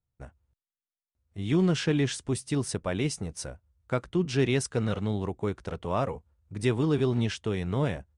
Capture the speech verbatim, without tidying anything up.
Юноша лишь спустился по лестнице, как тут же резко нырнул рукой к тротуару, где выловил не что иное,